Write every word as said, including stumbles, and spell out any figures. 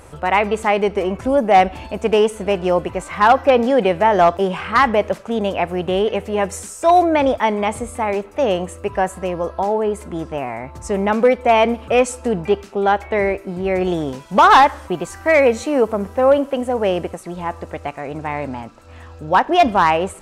But I've decided to include them in today's video because how can you develop a habit of cleaning every day if you have so many unnecessary things, because they will always be there. So number ten is to declutter yearly. But we discourage you from throwing things away because we have to protect our environment. What we advise